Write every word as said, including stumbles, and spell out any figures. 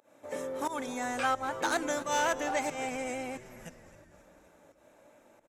होनियां लावां धन्नवाद वे।